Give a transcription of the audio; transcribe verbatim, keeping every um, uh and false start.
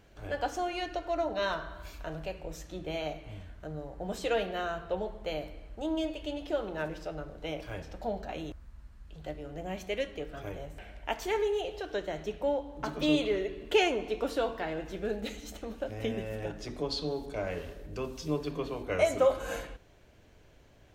はい、なんかそういうところがあの結構好きで、うん、あの面白いなと思って人間的に興味のある人なので、はい、ちょっと今回インタビューお願いしてるっていう感じです、はい、あちなみにちょっとじゃあ自己アピール兼自己紹介を自分でしてもらっていいですか？えー、自己紹介どっちの自己紹介をするか、えっと